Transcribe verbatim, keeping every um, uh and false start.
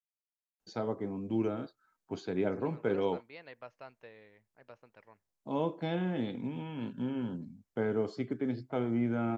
pensaba que en Honduras pues sería el En ron, Honduras pero también hay bastante, hay bastante ron. ok, mm, mm, pero sí que tienes esta bebida